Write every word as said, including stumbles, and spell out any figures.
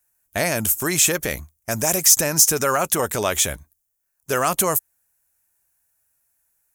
And free shipping, and that extends to their outdoor collection. Their outdoor